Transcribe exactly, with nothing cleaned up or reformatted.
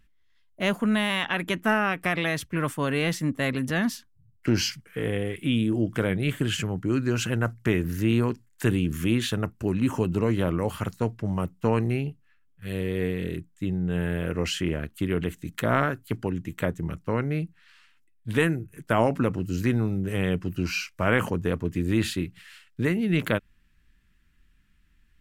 Έχουν αρκετά καλές πληροφορίες, intelligence. Τους, ε, οι Ουκρανοί χρησιμοποιούνται ως ένα πεδίο τριβής, ένα πολύ χοντρό γυαλόχαρτο που ματώνει ε, την ε, Ρωσία. Κυριολεκτικά και πολιτικά τη ματώνει. Δεν, τα όπλα που τους δίνουν, ε, που τους παρέχονται από τη Δύση δεν είναι ικανά